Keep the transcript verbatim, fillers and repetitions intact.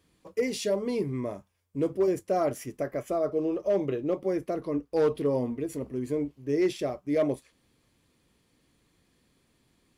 ella misma no puede estar, si está casada con un hombre, no puede estar con otro hombre, es una prohibición de ella, digamos,